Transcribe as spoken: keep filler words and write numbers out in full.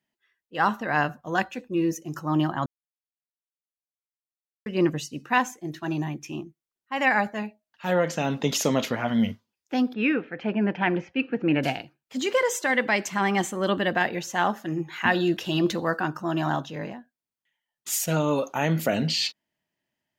the author of Electric News in Colonial Algeria, University Press in twenty nineteen. Hi there, Arthur. Hi, Roxanne. Thank you so much for having me. Thank you for taking the time to speak with me today. Could you get us started by telling us a little bit about yourself and how you came to work on colonial Algeria? So I'm French.